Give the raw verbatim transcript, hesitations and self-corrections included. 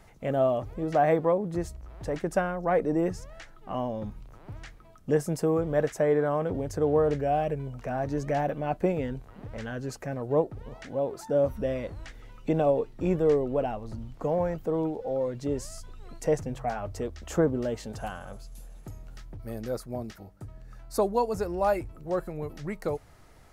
And uh, he was like, hey, bro, just take your time, write to this. Um, listened to it, meditated on it, went to the Word of God, and God just guided my pen. And I just kind of wrote, wrote stuff that, you know, either what I was going through or just testing trial, tip, tribulation times. Man, that's wonderful. So what was it like working with Rico?